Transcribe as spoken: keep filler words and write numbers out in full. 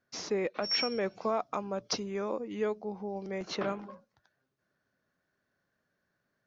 Yahise acomekwa amatiyo yo guhumekeramo